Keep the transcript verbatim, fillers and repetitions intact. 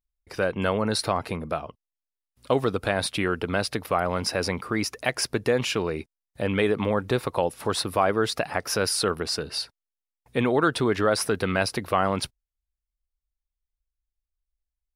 that no one is talking about. Over the past year, domestic violence has increased exponentially and made it more difficult for survivors to access services. In order to address the domestic violence